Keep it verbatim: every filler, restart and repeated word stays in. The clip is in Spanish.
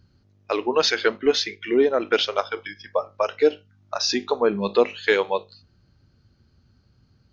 Algunos ejemplos incluyen al personaje principal Parker, así como el motor Geomod.